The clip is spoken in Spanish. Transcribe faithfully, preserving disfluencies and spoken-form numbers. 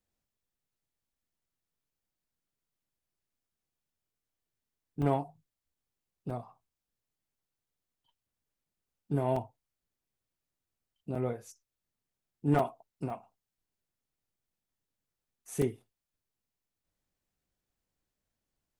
No, no, no, no lo es. No, no, sí,